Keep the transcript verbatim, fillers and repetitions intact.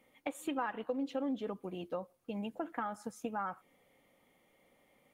e si va a ricominciare un giro pulito, quindi in quel caso si va